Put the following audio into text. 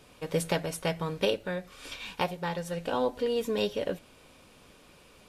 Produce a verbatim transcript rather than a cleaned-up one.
the step by step on paper. Everybody was like, oh, please make a